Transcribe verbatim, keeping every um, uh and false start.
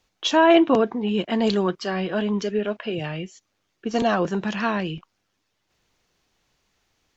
Tra ein bod ni yn aelodau o'r Undeb Ewropeaidd, bydd y nawdd yn parhau.